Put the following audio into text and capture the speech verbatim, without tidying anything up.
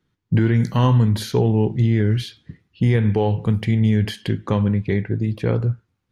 During Armand's solo years, he and Ball continued to communicate with each other.